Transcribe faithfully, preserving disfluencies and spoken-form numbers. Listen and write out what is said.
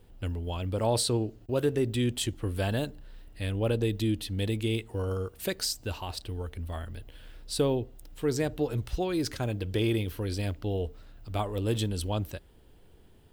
number one, but also what did they do to prevent it, and what did they do to mitigate or fix the hostile work environment? So, for example, employees kind of debating, for example, about religion is one thing.